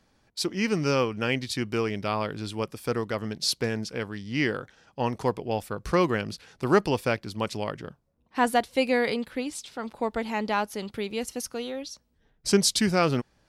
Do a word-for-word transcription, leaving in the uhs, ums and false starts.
So even though ninety-two billion dollars is what the federal government spends every year on corporate welfare programs, the ripple effect is much larger. Has that figure increased from corporate handouts in previous fiscal years? Since two thousand,